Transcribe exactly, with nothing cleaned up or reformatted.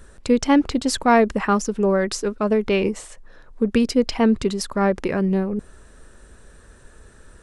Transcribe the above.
To attempt to describe the House of Lords of other days would be to attempt to describe the unknown.